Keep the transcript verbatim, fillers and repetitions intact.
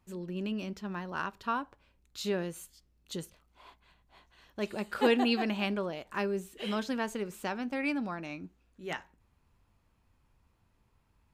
leaning into my laptop, just, just like I couldn't even handle it. I was emotionally invested. It was seven thirty in the morning. Yeah.